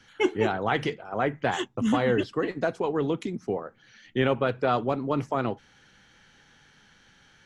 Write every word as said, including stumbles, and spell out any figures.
Yeah, I like it. I like that. The fire is great. That's what we're looking for, you know. But uh, one one final